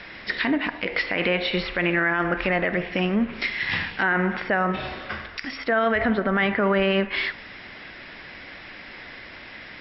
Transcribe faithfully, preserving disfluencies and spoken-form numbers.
kind of excited. She's running around looking at everything. Um, so, stove, it comes with a microwave.